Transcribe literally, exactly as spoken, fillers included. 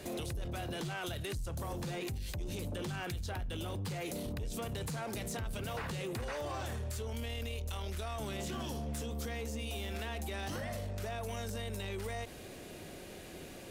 Don't step out the line like this a probate. You hit the line and try to locate. This for the time, got time for no day. One, too many, I'm going. Two, too crazy and I got bad ones and they wreck.